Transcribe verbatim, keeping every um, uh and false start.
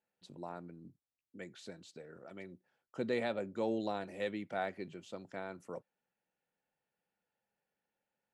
lineman makes sense there. I mean, could they have a goal line heavy package of some kind for a